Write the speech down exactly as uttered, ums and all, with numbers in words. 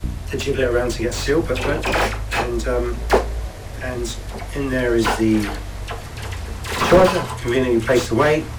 the giblet around to get seal pepper, and um, and in there is the charger, conveniently placed away.